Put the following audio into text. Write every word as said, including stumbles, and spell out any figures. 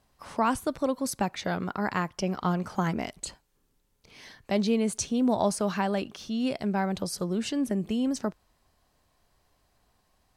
across the political spectrum are acting on climate. Benji and his team will also highlight key environmental solutions and themes for